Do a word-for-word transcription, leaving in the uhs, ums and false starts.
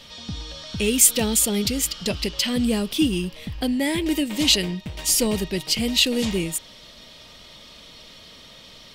A-star scientist Doctor Tan Yao Ki, a man with a vision, saw the potential in this.